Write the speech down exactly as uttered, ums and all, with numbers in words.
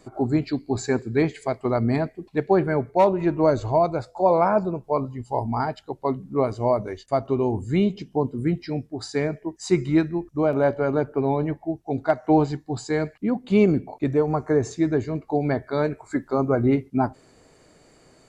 com vinte e um por cento deste faturamento. Depois vem o polo de duas rodas, colado no polo de informática. O polo de duas rodas faturou vinte vírgula vinte e um por cento, seguido do eletroeletrônico com quatorze por cento e o químico, que deu uma crescida junto com o mecânico, ficando ali na